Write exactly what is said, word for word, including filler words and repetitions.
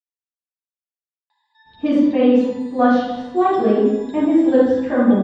His face flushed slightly and his lips trembled.